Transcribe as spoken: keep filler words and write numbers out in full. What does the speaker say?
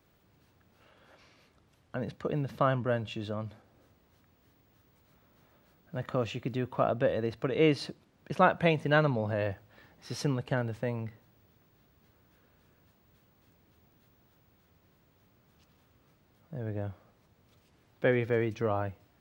and it's putting the fine branches on. And of course you could do quite a bit of this, but it is, it's like painting animal hair. It's a similar kind of thing. There we go. Very, very dry.